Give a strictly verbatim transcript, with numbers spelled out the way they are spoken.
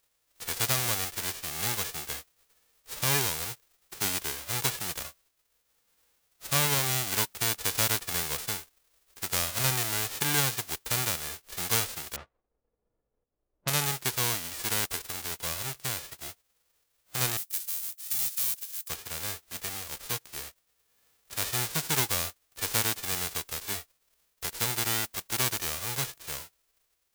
제사장만이 드릴 수 있는 것인데 사울왕은 그 일을 한 것입니다. 사울왕이 이렇게 제사를 드린 것은 그가 하나님을 신뢰하지 못한다는 증거였습니다. 하나님께서 이스라엘 백성들과 함께 하시고 하나님께서 친히 싸워주실 것이라는 믿음이 없었기에 자신 스스로가 제사를 지내면서까지 백성들을 붙들어드려 한 것이죠.